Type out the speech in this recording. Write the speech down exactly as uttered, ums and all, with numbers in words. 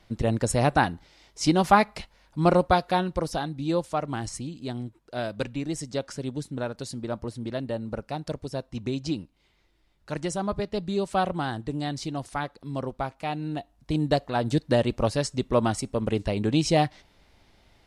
Kementerian Kesehatan. Sinovac merupakan perusahaan biofarmasi yang uh, berdiri sejak seribu sembilan ratus sembilan puluh sembilan dan berkantor pusat di Beijing. Kerjasama P T Bio Farma dengan Sinovac merupakan tindak lanjut dari proses diplomasi pemerintah Indonesia